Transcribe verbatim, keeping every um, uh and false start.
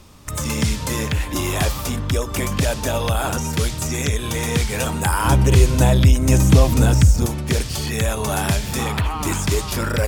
Я офигел, когда дала свой телеграм. На адреналине, словно суперчеловек. Без вечера